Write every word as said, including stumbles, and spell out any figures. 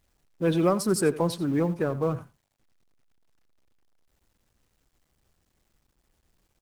Mais je lance le serpent sur le lion qui abat.